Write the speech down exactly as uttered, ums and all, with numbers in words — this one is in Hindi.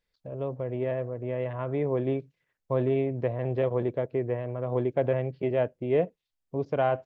चलो बढ़िया है, बढ़िया। यहाँ भी होली होली दहन, जब होलिका की दहन मतलब होलिका दहन की जाती है, उस रात